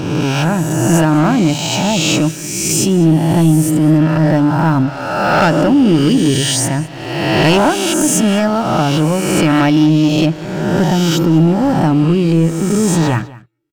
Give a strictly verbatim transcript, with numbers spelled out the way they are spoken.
заманят чащу синим таинственным огонькам, потом не выберешься. А Иванушка смело хаживал в те малинники, потому что у него там были друзья.